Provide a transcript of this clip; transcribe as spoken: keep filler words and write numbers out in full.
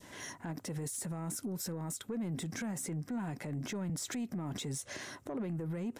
Activists have asked, also asked women to dress in black and join street marches following the rape